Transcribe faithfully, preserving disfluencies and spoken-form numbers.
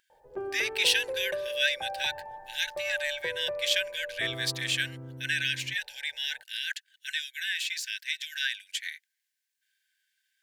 તે કિશનગઢ હવાઈ મથક, ભારતીય રેલવેના કિશનગઢ રેલવે સ્ટેશન અને રાષ્ટ્રીય ધોરીમાર્ગ આઠ અને ઓગણએંશી સાથે જોડાયેલું છે.